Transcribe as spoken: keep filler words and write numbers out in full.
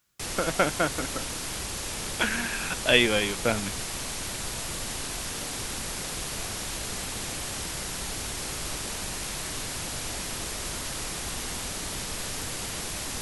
ايوه ايوه فاهمك.